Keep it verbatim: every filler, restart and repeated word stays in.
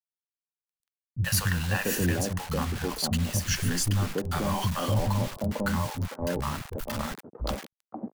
Er sollte Live-Fernsehprogramme aufs chinesische Festland, aber auch Marokko, Macau und Taiwan übertragen.